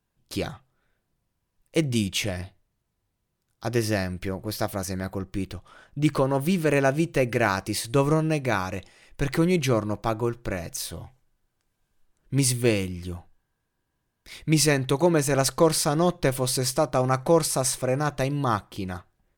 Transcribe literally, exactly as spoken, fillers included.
E dice, ad esempio, questa frase mi ha colpito, dicono vivere la vita è gratis, dovrò negare perché ogni giorno pago il prezzo. Mi sveglio. Mi sento come se la scorsa notte fosse stata una corsa sfrenata in macchina